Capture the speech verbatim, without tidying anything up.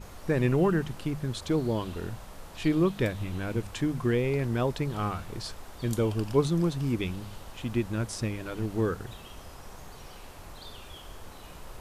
Then, in order to keep him still longer, she looked at him out of two grey and melting eyes, and though her bosom was heaving, she did not say another word.